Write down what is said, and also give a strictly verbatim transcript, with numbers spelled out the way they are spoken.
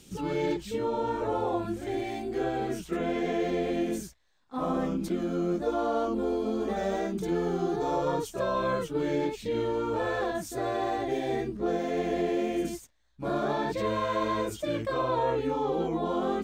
which your own fingers trace, unto the moon and to the stars which you have set in place. Majestic are your wonders.